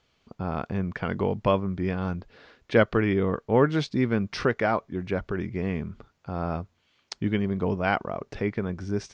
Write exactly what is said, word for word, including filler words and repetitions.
uh, and kind of go above and beyond Jeopardy, or or just even trick out your Jeopardy game. Uh, you can even go that route. Take an existing